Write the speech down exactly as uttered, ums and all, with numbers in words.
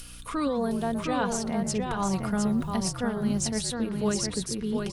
Cruel and unjust, answered Polychrome, as sternly as her sweet voice could speak.